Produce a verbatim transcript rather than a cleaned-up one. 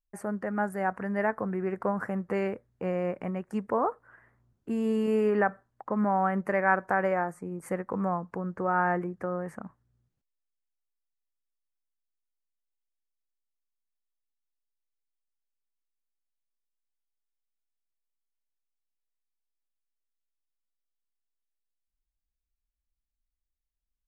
son temas de aprender a convivir con gente eh, en equipo y la, como entregar tareas y ser como puntual y todo eso.